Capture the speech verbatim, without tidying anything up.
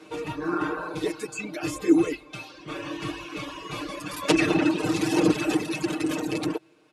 Ya te chingaste, güey.